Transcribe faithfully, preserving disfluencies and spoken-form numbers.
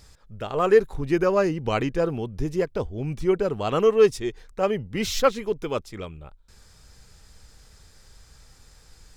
দালালের খুঁজে দেওয়া এই বাড়িটার মধ্যে যে একটা হোম থিয়েটার বানানো রয়েছে তা আমি বিশ্বাসই করতে পারছিলাম না!